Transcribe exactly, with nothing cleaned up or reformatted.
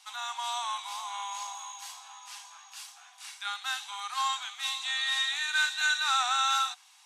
دم قرب میگیره دلم